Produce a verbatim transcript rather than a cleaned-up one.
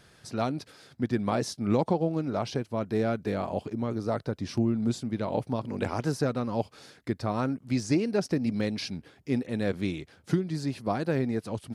Das Land mit den meisten Lockerungen. Laschet war der, der auch immer gesagt hat, die Schulen müssen wieder aufmachen. Und er hat es ja dann auch getan. Wie sehen das denn die Menschen in N R W? Fühlen die sich weiterhin jetzt auch zum